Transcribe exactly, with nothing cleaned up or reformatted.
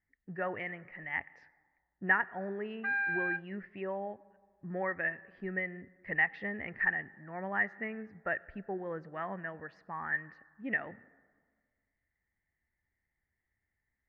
go in and connect, not only will you feel more of a human connection and kind of normalize things, but people will as well, and they'll respond, you know,